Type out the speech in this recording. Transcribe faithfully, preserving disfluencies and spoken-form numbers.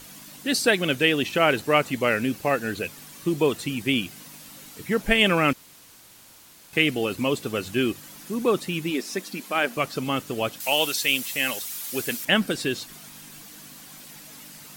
This segment of Daily Shot is brought to you by our new partners at Fubo T V. If you're paying around cable, as most of us do, Fubo T V is sixty-five bucks a month to watch all the same channels with an emphasis